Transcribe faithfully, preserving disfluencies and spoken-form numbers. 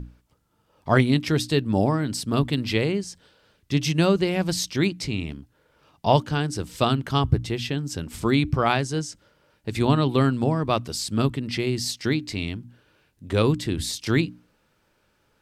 Are you interested more in Smokin' Jays? Did you know they have a street team? All kinds of fun competitions and free prizes. If you want to learn more about the Smokin' Jays street team, go to street